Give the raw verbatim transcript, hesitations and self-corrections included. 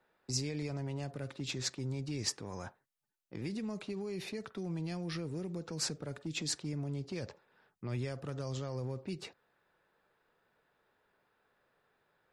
Зелье на меня практически не действовало. Видимо, к его эффекту у меня уже выработался практически иммунитет, но я продолжал его пить.